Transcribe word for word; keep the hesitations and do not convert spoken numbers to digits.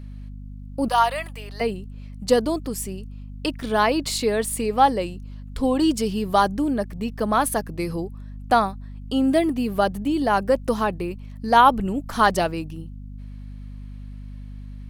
ਉਦਾਹਰਣ ਦੇ ਲਈ, ਜਦੋਂ ਤੁਸੀਂ ਇੱਕ ਰਾਈਡ ਸ਼ੇਅਰ ਸੇਵਾ ਲਈ ਥੋੜ੍ਹੀ ਜਿਹੀ ਵਾਧੂ ਨਕਦੀ ਕਮਾ ਸਕਦੇ ਹੋ, ਤਾਂ ਈਂਧਣ ਦੀ ਵਧਦੀ ਲਾਗਤ ਤੁਹਾਡੇ ਲਾਭ ਨੂੰ ਖਾ ਜਾਵੇਗੀ।